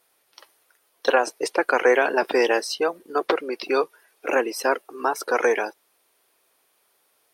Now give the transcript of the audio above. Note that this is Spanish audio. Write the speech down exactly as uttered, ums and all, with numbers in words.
Tras esta carrera la federación no permitió realizar más carreras.